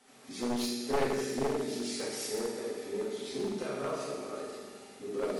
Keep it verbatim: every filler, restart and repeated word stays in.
Fizemos trezentos e sessenta eventos internacionais no Brasil.